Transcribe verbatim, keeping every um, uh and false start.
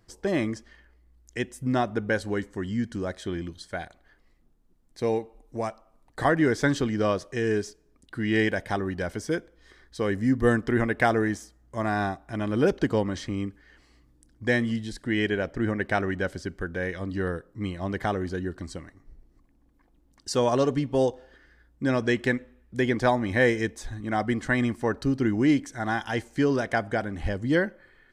things, it's not the best way for you to actually lose fat. So what cardio essentially does is create a calorie deficit. So if you burn three hundred calories on a on an elliptical machine, then you just created a three hundred calorie deficit per day on your meal, on the calories that you're consuming. So a lot of people, you know, they can they can tell me, hey, it's, you know, I've been training for two, three weeks and I, I feel like I've gotten heavier.